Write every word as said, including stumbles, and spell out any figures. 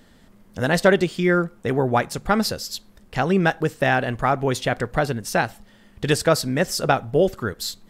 And then I started to hear they were white supremacists. Kelly met with Thad and Proud Boys chapter president Seth to discuss myths about both groups